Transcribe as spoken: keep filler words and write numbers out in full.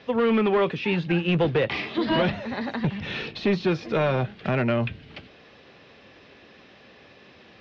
the room in the world because she's the evil bitch. Right? She's just, uh, I don't know.